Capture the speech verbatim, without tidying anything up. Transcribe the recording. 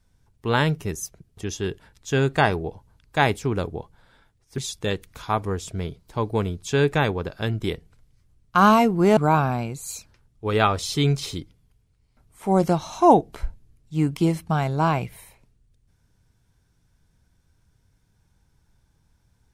blankets 就是遮盖我，盖住了我。This that covers me 透过你遮盖我的恩典。I will rise 我要兴起。For the hope you give my life